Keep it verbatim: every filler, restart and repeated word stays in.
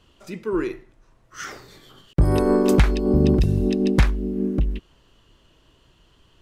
Deeper.